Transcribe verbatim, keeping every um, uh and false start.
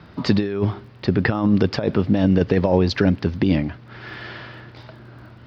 to do to become the type of men that they've always dreamt of being.